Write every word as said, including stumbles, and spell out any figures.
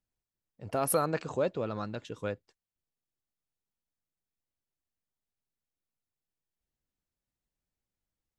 انت اصلا عندك اخوات ولا ما عندكش اخوات؟